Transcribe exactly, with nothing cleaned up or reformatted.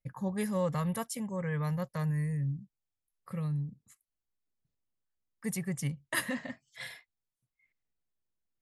거기서 남자친구를 만났다는 그런, 그지, 그지?